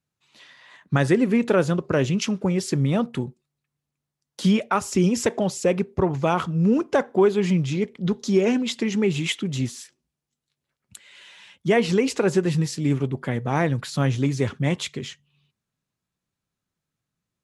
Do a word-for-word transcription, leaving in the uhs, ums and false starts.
Mas ele veio trazendo para a gente um conhecimento que a ciência consegue provar muita coisa hoje em dia do que Hermes Trismegisto disse. E as leis trazidas nesse livro do Kybalion, que são as leis herméticas,